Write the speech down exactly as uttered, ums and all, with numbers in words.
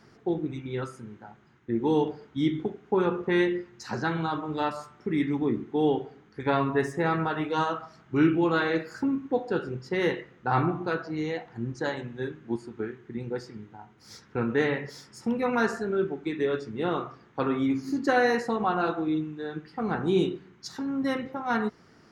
폭림이었습니다. 그리고 이 폭포 옆에 자작나무가 숲을 이루고 있고 그 가운데 새 한 마리가 물보라에 흠뻑 젖은 채 나뭇가지에 앉아있는 모습을 그린 것입니다. 그런데 성경 말씀을 보게 되어지면 바로 이 후자에서 말하고 있는 평안이 참된 평안이